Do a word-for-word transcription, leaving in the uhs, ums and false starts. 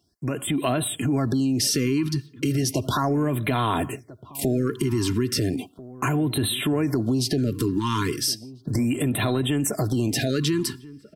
But to us who are being saved, it is the power of God. For it is written, I will destroy the wisdom of the wise, the intelligence of the intelligent